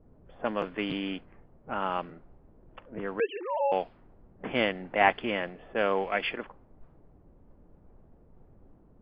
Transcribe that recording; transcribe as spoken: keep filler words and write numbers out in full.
some of the um, the original pin back in. So I should have